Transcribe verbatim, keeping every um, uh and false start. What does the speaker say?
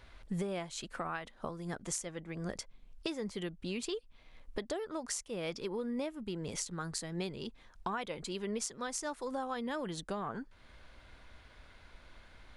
"There," she cried, holding up the severed ringlet. "Isn't it a beauty? But don't look scared, it will never be missed among so many. I don't even miss it myself, although I know it is gone."